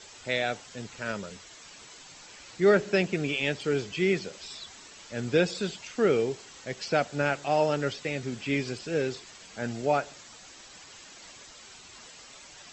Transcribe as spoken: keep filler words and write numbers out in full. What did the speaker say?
have in common? You are thinking the answer is Jesus. And this is true, except not all understand who Jesus is and what